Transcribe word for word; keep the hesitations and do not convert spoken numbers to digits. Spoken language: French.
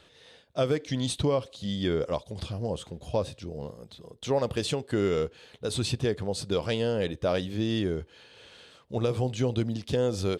avec une histoire qui, euh, alors contrairement à ce qu'on croit, c'est toujours, hein, toujours l'impression que euh, la société a commencé de rien, elle est arrivée, euh, on l'a vendue en deux mille quinze